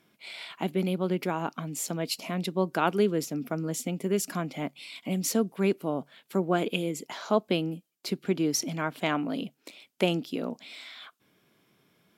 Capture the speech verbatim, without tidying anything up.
I've been able to draw on so much tangible, godly wisdom from listening to this content, and I'm so grateful for what is helping to produce in our family. Thank you.